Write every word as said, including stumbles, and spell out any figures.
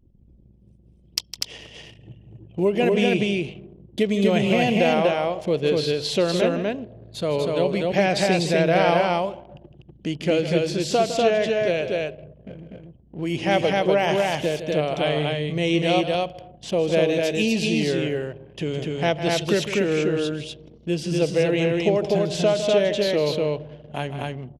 We're going to be, be giving you a handout, handout for this, for this sermon. sermon. So, so they'll be they'll passing, passing that, that out because, because it's, it's a subject, subject that, that we have, we a, have graph a graph that, that uh, I made, made up so, so that, that it's easier to, to have, have the scriptures. This is this a very, very important, important subject, subject, so I'm, I'm